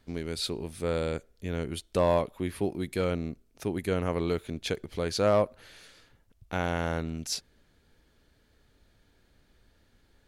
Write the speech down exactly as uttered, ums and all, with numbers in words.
We were sort of, uh, you know, it was dark. We thought we'd go and thought we'd go and have a look and check the place out. And